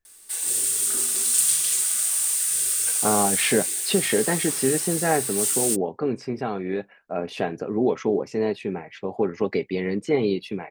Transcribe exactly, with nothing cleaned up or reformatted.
啊，是，确实。但是其实现在怎么说，我更倾向于，呃，选择如果说我现在去买车，或者说给别人建议去买